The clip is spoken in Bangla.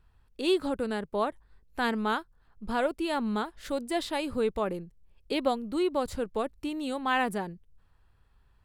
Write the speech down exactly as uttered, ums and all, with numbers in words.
এই ঘটনার পর তাঁর মা ভারতিয়াম্মা শয্যাশায়ী হয়ে পড়েন এবং দুই বছর পর তিনিও মারা যান।